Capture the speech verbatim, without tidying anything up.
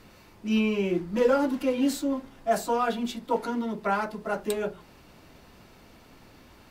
E melhor do que isso, é só a gente tocando no prato para ter